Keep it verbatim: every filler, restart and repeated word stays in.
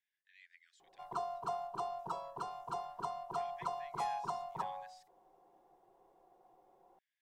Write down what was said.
and anything else we talk about.